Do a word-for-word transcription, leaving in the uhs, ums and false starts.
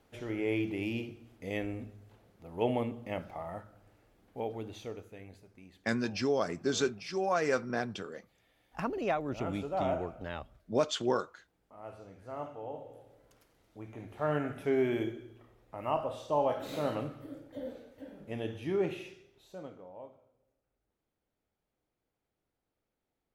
A D in the Roman Empire, what were the sort of things that these people... And the joy. There's a joy of mentoring. How many hours a week do you work now? What's work? As an example, we can turn to an apostolic sermon in a Jewish synagogue